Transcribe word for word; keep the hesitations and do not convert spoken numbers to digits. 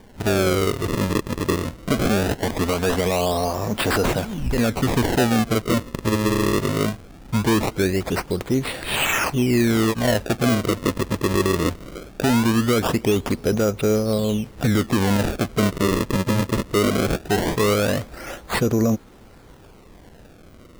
de, de, de cultivare de la C S S. De la C S S intră doisprezece sportivi și ocupăm cu individual și cu echipe, dar obiectivul nostru pentru să rulăm